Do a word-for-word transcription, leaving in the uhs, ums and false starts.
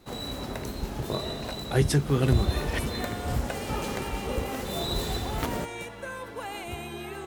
愛着があるので